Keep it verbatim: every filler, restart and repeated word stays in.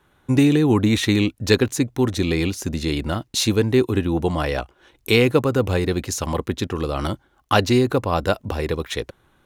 ഇന്ത്യയിലെ ഒഡീഷയിൽ ജഗത്സിഗ്പൂർ ജില്ലയിൽ സ്ഥിതി ചെയ്യുന്ന ശിവന്റെ ഒരു രൂപമായ ഏകപദ ഭൈരവയ്ക്ക് സമർപ്പിച്ചിട്ടുള്ളതാണ് അജയകപാദ ഭൈരവ ക്ഷേത്രം.